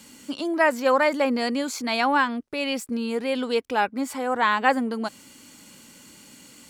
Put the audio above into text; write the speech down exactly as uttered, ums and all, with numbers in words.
इंराजियाव रायज्लायनो नेवसिनायाव आं पेरिसनि रेलवे क्लार्कनि सायाव रागा जोंदोंमोन।